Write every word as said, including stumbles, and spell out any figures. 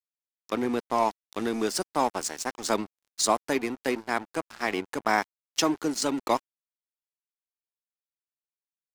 có nơi mưa to, có nơi mưa rất to và rải rác có dông, gió Tây đến Tây Nam cấp hai đến cấp ba. Trong cơn dông có